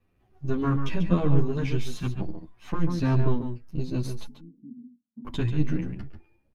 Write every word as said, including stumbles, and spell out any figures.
The Merkaba religious symbol, for example, is a octahedron.